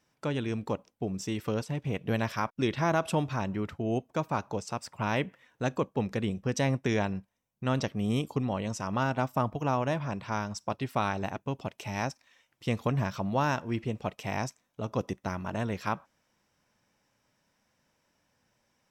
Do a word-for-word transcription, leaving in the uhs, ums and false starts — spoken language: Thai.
ก็อย่าลืมกดปุ่ม See First ให้เพจด้วยนะครับหรือถ้ารับชมผ่าน YouTube ก็ฝากกด Subscribe และกดปุ่มกระดิ่งเพื่อแจ้งเตือนนอกจากนี้คุณหมอยังสามารถรับฟังพวกเราได้ผ่านทาง Spotify และ Apple Podcast เพียงค้นหาคำว่า วี พี เอ็น Podcast แล้วกดติดตามมาได้เลยครับ